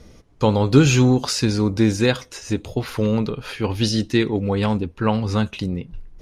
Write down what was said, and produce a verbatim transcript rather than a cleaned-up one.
Pendant deux jours, ces eaux désertes et profondes furent visitées au moyen des plans inclinés.